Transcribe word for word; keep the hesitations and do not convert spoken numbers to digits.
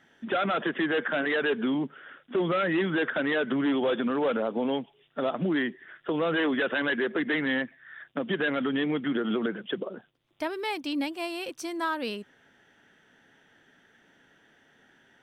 ကြားနာစစ်ဆေးတဲ့ခံရတဲ့သူစုံစမ်းရေးယူတဲ့ခံရတဲ့သူတွေကိုပါကျွန်တော်တို့ကဒါအကုန်လုံးအဲ့ဒါအမှုတွေစုံစမ်းရေးကိုရဆိုင်လိုက်တယ်ပိတ်သိမ်းတယ်နောက်ပြည်တယ်ကလူငင်းမှုပြုတယ်လို့လုပ်လိုက်တာဖြစ်ပါတယ်ဒါပေမဲ့ဒီနိုင်ငံရေးအကျဉ်းသားတွေ